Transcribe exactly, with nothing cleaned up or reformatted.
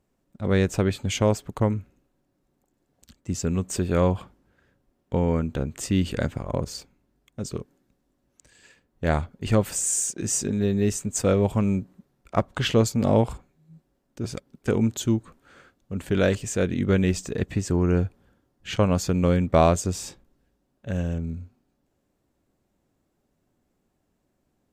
Aber jetzt habe ich eine Chance bekommen. Diese nutze ich auch. Und dann ziehe ich einfach aus. Also, ja, ich hoffe, es ist in den nächsten zwei Wochen abgeschlossen auch, das, der Umzug. Und vielleicht ist ja die übernächste Episode schon aus der neuen Basis. Ähm,